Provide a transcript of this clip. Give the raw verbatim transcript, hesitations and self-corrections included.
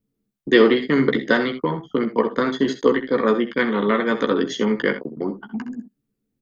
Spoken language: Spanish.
De origen británico, su importancia histórica radica en la larga tradición que acumula.